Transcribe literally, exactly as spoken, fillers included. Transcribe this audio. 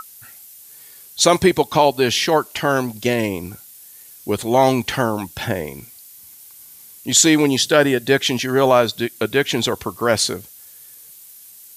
Some people call this short-term gain with long-term pain. You see, when you study addictions, you realize addictions are progressive.